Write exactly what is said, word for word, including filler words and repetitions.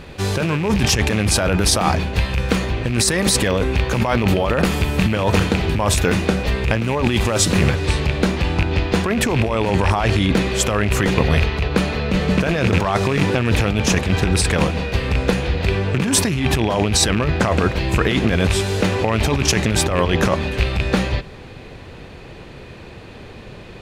Then remove the chicken and set it aside. In the same skillet, combine the water, milk, mustard, and nor leek recipe mix. Bring to a boil over high heat, stirring frequently. Then add the broccoli and return the chicken to the skillet. Reduce the heat to low and simmer, covered, for eight minutes or until the chicken is thoroughly cooked.